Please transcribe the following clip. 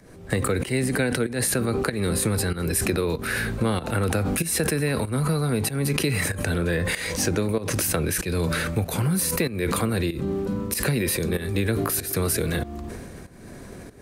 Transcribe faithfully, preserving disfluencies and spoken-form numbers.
はい、これケージから取り出したばっかりのしまちゃんなんですけど、まあ、あの脱皮したてでお腹がめちゃめちゃ綺麗だったのでちょっと動画を撮ってたんですけど、もうこの時点でかなり近いですよね。リラックスしてますよね。